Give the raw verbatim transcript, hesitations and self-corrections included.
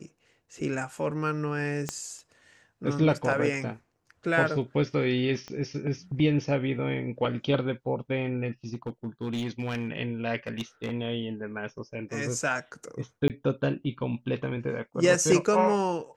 si la forma no es, no, Es no la está bien. correcta, por Claro, supuesto, y es, es, es bien sabido en cualquier deporte, en el fisicoculturismo, en, en la calistenia y en demás. O sea, entonces exacto. estoy total y completamente de Y acuerdo. así Pero, oh, como